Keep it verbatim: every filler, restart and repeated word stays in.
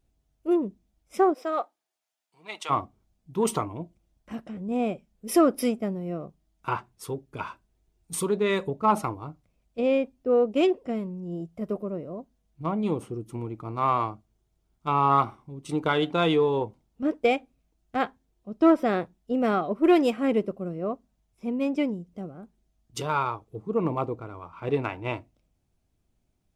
うん、そうそう。お姉ちゃん、どうしたの？パパね、嘘をついたのよ。あ、そっか。それでお母さんは？えーっと、玄関に行ったところよ。何をするつもりかな。ああ、お家に帰りたいよ。待って。あ、お父さん、今お風呂に入るところよ。洗面所に行ったわ。じゃあ、お風呂の窓からは入れないね。